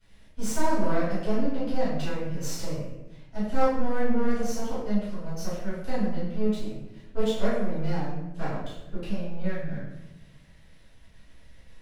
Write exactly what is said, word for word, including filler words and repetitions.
He saw Laura again and again during his stay, and felt more and more the subtle influence of her feminine beauty, which every man felt who came near her.